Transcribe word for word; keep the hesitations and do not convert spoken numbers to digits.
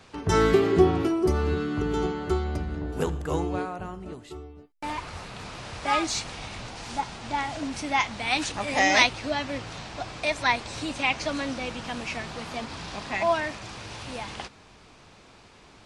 We'll go out on the ocean. That bench, that, that to that bench, okay. And then, like whoever, if like he attacks someone, they become a shark with him. Okay. Or, yeah.